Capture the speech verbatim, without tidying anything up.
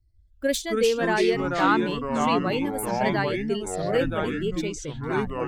கிருஷ்ணதேவராயர் தாமே ஸ்ரீ வைணவ சம்பிரதாயத்தில் முறைப்படி தீட்சை பெற்றார்.